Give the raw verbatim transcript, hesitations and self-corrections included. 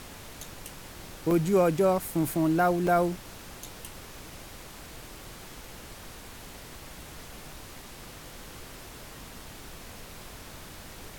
Ojú ọjọ́ funfun láúláú.